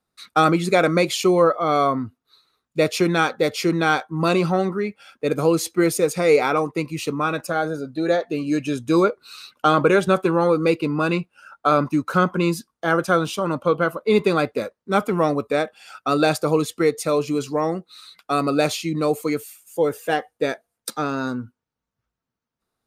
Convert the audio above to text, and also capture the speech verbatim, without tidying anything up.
Um, you just got to make sure um, that you're not that you're not money hungry. That if the Holy Spirit says, "Hey, I don't think you should monetize this or do that," then you just do it. Um, but there's nothing wrong with making money um, through companies, advertising, showing on public platform, anything like that. Nothing wrong with that, unless the Holy Spirit tells you it's wrong. Um, unless you know for your for a fact that um,